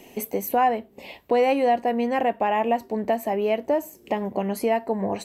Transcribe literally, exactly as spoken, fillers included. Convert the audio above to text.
esté suave. Puede ayudar también a reparar las puntas abiertas, tan conocida como